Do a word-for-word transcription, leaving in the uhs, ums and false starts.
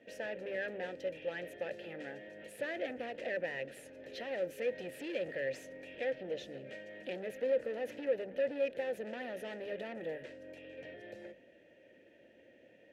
Side mirror mounted blind spot camera, side impact airbags, child safety seat anchors, air conditioning, and this vehicle has fewer than thirty-eight thousand miles on the odometer.